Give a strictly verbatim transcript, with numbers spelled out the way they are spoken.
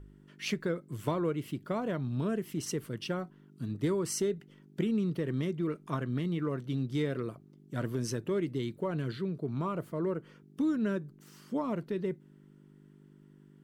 și că valorificarea mărfii se făcea îndeosebi prin intermediul armenilor din Gherla, iar vânzătorii de icoane ajung cu marfa lor până foarte de